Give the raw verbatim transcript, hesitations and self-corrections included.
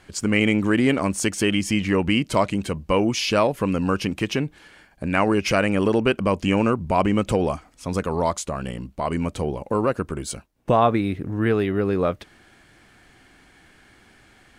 It's the main ingredient on six eighty C J O B, talking to Bo Shell from the Merchant Kitchen. And now we're chatting a little bit about the owner, Bobby Mottola. Sounds like a rock star name, Bobby Mottola, or a record producer. Bobby really, really loved